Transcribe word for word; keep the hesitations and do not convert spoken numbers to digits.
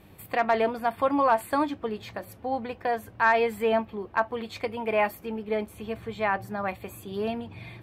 Trabalhamos na formulação de políticas públicas, a exemplo, a política de ingresso de imigrantes e refugiados na U F S M,